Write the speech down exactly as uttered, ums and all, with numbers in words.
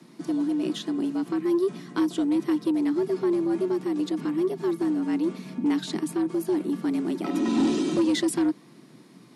مهم اجتماعی و فرهنگی از جمله تحکیم نهاد خانواده و ترویج فرهنگ فرزندآوری نقش اثرگذار ایفا نماید. پویش سران